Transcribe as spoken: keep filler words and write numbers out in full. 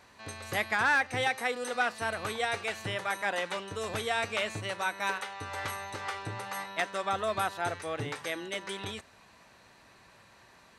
সেকা খায়া খাইরুল বাসার হইয়া গেছে বাঁকা রে বন্ধু হইয়া গেছে বাঁকা। এত ভালোবাসার পরে কেমনে দিলি